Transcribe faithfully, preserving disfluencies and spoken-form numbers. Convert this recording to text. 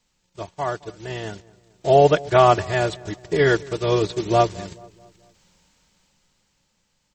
the heart of man, all that God has prepared for those who love him.